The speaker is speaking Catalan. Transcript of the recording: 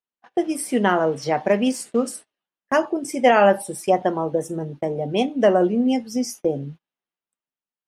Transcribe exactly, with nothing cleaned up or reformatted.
A part d'addicional als ja previstos, cal considerar l'associat amb el desmantellament de la línia existent.